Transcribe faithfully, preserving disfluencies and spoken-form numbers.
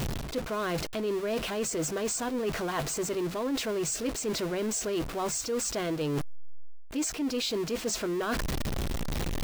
deprived, and in rare cases may suddenly collapse as it involuntarily slips into R E M sleep while still standing. This condition differs from N U C